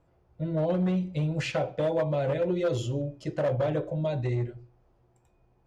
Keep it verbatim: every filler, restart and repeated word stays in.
Um homem em um chapéu amarelo e azul que trabalha com madeira.